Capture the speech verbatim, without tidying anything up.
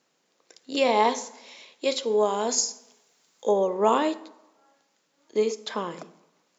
Yes, it was all right this time.